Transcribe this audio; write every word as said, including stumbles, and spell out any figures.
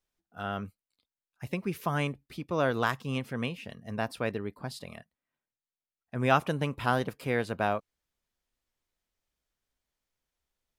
um, I think we find people are lacking information, and that's why they're requesting it. And we often think palliative care is about